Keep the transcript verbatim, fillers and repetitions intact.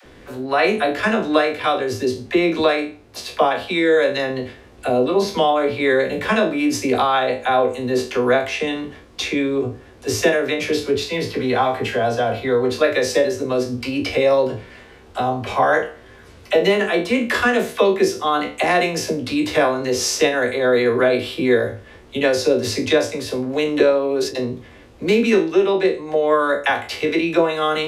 light. I kind of like how there's this big light spot here and then a little smaller here, and it kind of leads the eye out in this direction to the center of interest, which seems to be Alcatraz out here, which, like I said, is the most detailed um, part. And then I did kind of focus on adding some detail in this center area right here, you know, so the suggesting some windows and maybe a little bit more activity going on in